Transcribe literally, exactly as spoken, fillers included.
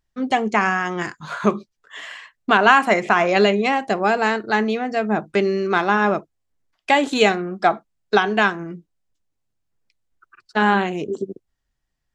อืม จาง ๆ อะ แบบ หม่าล่าใส ๆ อะไรเงี้ย แต่ว่าร้าน ร้านนี้มันจะแบบเป็นหม่าล่าแบบใกล้เคียงกับร้านดัง ใช่ อือ